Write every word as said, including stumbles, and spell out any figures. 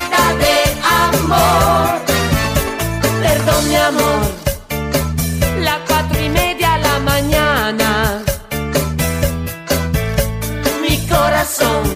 De amor, perdón mi amor, las cuatro y media de la mañana, mi corazón